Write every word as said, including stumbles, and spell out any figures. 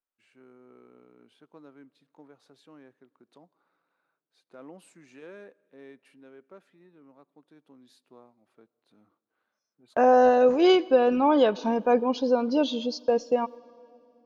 Je, je sais qu'on avait une petite conversation il y a quelque temps. C'est un long sujet et tu n'avais pas fini de me raconter ton histoire, en fait. Est-ce que... Euh, oui, ben non, il y a, enfin, y a pas grand-chose à en dire. J'ai juste passé un